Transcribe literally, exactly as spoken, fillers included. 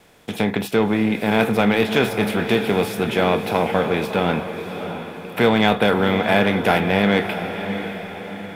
could still be in Athens. I mean, it's just, it's ridiculous the job Todd Hartley has done. Filling out that room, adding dynamic